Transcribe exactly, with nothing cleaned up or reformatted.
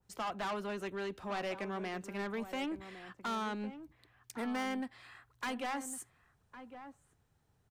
thought that was always like really poetic and romantic and everything. Um, and then I guess, I guess.